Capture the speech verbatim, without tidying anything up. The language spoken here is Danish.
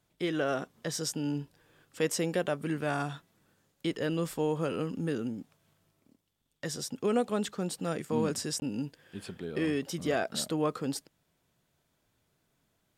Eller, altså sådan, for jeg tænker, der vil være et andet forhold mellem altså sådan undergrundskunstnere i forhold mm. til sådan, øh, de der ja. store kunst.